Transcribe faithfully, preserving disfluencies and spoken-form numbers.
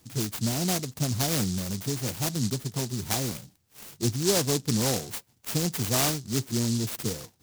because nine out of ten hiring managers are having difficulty hiring. If you have open roles, chances are you're feeling this too.